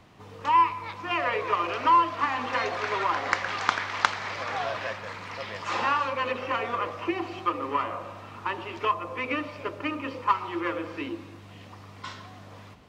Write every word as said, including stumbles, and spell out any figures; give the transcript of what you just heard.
That's very good. A nice handshake from the whale. Now we're going to show you a kiss from the whale. And she's got the biggest, the pinkest tongue you've ever seen.